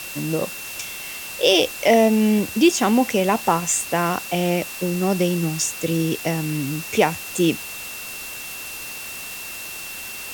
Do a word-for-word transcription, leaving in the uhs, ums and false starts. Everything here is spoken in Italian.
E, ehm, diciamo che la pasta è uno dei nostri, ehm, piatti